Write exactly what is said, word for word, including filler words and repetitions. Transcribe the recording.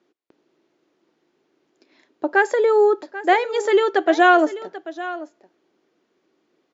пока салют дай мне салюта пожалуйста